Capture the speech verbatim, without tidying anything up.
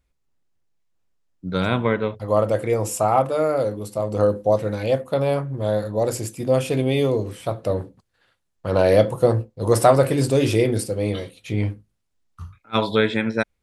Dá, Bordão. Agora da criançada, eu gostava do Harry Potter na época, né? Mas agora assistindo eu achei ele meio chatão. Mas na época, eu gostava daqueles dois gêmeos também, velho, que tinha. Ah, os dois gêmeos